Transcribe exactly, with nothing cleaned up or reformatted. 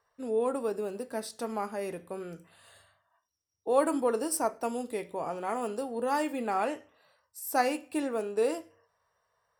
ஓடுவது வந்து கஷ்டமாக இருக்கும். ஓடும் பொழுது சத்தமும் கேட்கும். அதனால் வந்து உராய்வினால் சைக்கிள் வந்து